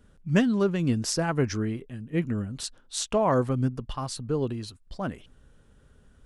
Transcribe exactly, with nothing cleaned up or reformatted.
Men living in savagery and ignorance starve amid the possibilities of plenty.